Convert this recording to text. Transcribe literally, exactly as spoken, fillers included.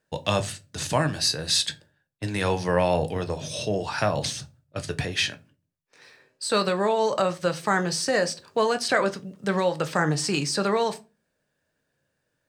of the pharmacist in the overall or the whole health of the patient. So the role of the pharmacist, well, let's start with the role of the pharmacy. So the role of